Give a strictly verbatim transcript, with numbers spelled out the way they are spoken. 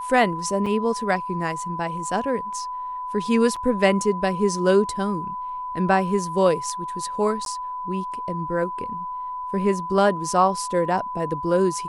friend was unable to recognize him by his utterance, for he was prevented by his low tone, and by his voice, which was hoarse, weak, and broken, for his blood was all stirred up by the blows he